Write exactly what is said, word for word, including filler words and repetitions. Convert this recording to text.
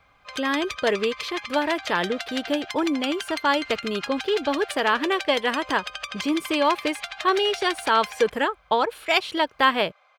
Client पर्यवेक्षक द्वारा चालू की गई उन नई सफाई तकनीकों की बहुत सराहना कर रहा था जिनसे ऑफिस हमेशा साफ सुथरा और फ्रेश लगता है।